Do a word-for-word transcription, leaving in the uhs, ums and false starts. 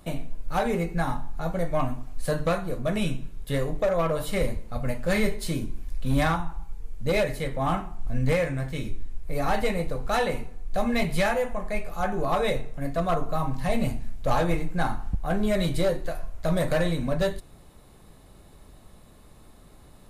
આવી રીતના આપણે પણ સદભાગ્ય બની જે ઉપરવાળો છે આપણે કહીએ જ છીએ કે અહીંયા દેર છે પણ અંધેર નથી. એ આજે નહીં તો કાલે તમને જ્યારે પણ કંઈક આડું આવે અને તમારું કામ થાય ને તો આવી રીતના અન્યની જે તમે કરેલી મદદ